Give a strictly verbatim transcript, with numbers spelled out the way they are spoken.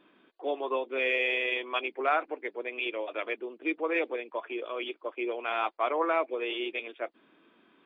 cómodos de manipular porque pueden ir o a través de un trípode o pueden cogido, o ir cogido una farola, o pueden ir en el sartén